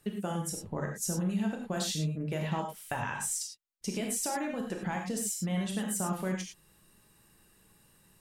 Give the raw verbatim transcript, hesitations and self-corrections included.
phone support, so when you have a question, you can get help fast. To get started with the practice management software